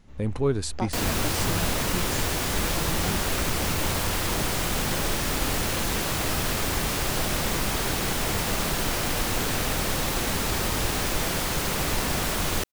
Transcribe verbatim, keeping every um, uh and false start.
They employed a species of